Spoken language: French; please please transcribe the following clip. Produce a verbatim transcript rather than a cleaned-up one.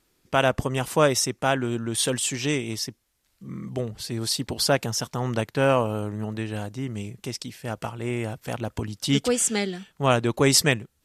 pas la première fois et c'est pas le, le seul sujet. Et c'est bon, c'est aussi pour ça qu'un certain nombre d'acteurs euh, lui ont déjà dit mais qu'est-ce qu'il fait à parler, à faire de la politique ? De quoi il se mêle ? Voilà, de quoi il se mêle.